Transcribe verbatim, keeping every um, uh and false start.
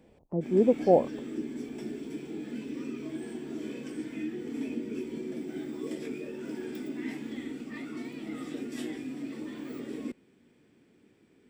I drew the fork.